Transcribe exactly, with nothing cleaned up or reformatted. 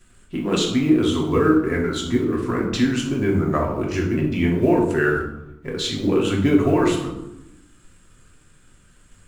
He must be as alert and as good a frontiersman in the knowledge of Indian warfare as he was a good horseman.